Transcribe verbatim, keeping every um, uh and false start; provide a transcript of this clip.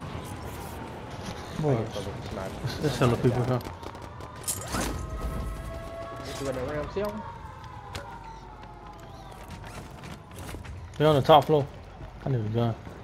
Wait, there's hella people here. You running around, see them? They're on the top floor. I knew he was gone.